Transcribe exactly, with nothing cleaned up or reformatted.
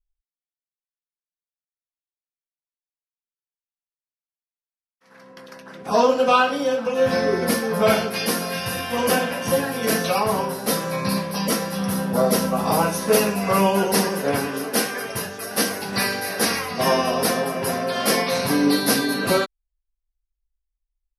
Hold the body of blue, but won't let me sing you a song. Well, my heart's been broken.